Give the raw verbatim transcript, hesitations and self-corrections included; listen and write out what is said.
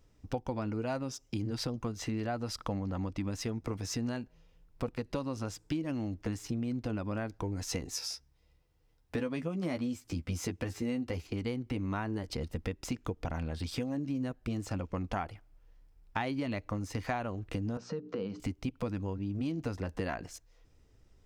poco valorados y no son considerados como una motivación profesional porque todos aspiran a un crecimiento laboral con ascensos. Pero Begoña Aristi, vicepresidenta y gerente manager de PepsiCo para la región andina, piensa lo contrario. A ella le aconsejaron que no acepte este tipo de movimientos laterales,